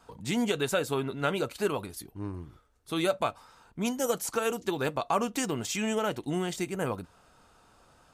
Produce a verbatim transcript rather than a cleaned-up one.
神社でさえそういう波が来てるわけですよ、うん、それやっぱみんなが使えるってことはやっぱある程度の収入がないと運営していけないわけ